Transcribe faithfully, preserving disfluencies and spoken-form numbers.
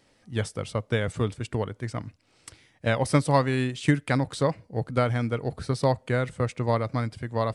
gäster, så att det är fullt förståeligt liksom. Eh, och sen så har vi kyrkan också, och där händer också saker. Först var det att man inte fick vara